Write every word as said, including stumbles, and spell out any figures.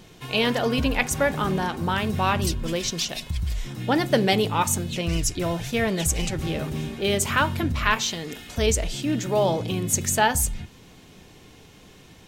and a leading expert on the mind-body relationship. One of the many awesome things you'll hear in this interview is how compassion plays a huge role in success